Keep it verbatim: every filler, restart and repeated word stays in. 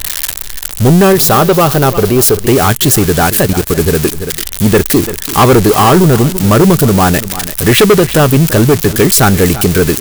முன்னாள் சாதவாகனா பிரதேசத்தை ஆட்சி செய்ததாக அறியப்படுகிறது. இதற்கு அவரது ஆளுநரும் மருமகனுமான ரிஷபதத்தாவின் கல்வெட்டுக்கள் சான்றளிக்கின்றது.